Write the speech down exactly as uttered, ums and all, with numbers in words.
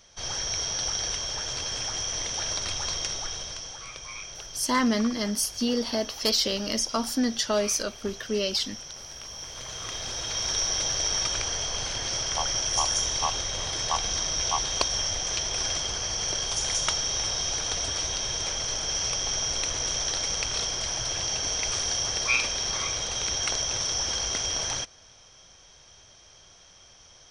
Salmon and steelhead fishing is often a choice of recreation.